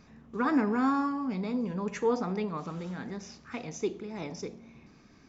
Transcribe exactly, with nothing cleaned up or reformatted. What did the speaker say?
run around and then you know throw something or something ah just hide and seek play hide and seek